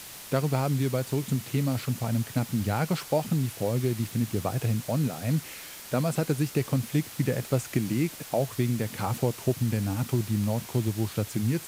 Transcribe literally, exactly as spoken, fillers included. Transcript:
Darüber haben wir bei Zurück zum Thema schon vor einem knappen Jahr gesprochen. Die Folge, die findet ihr weiterhin online. Damals hatte sich der Konflikt wieder etwas gelegt, auch wegen der KFOR-Truppen der NATO, die im Nordkosovo stationiert